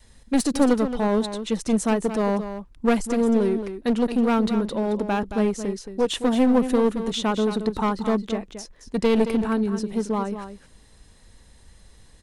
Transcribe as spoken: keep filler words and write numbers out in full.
Mister Tulliver paused just inside the door, resting on Luke and looking round him at all the bare places, which for him were filled with the shadows of departed objects, the daily companions of his life.